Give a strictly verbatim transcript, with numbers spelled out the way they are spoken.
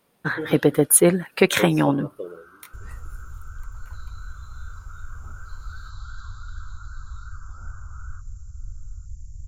répétait-il, que craignons-nous?